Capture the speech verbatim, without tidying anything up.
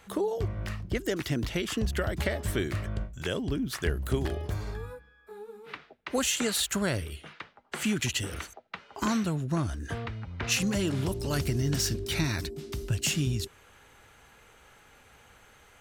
Cool? Give them Temptations dry cat food. They'll lose their cool. Was she a stray, fugitive, on the run? She may look like an innocent cat, but she's